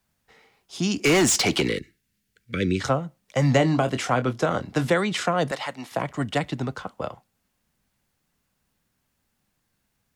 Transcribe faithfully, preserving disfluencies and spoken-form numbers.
He is taken in by Micha and then by the tribe of Dan, the very tribe that had in fact rejected the Makallel.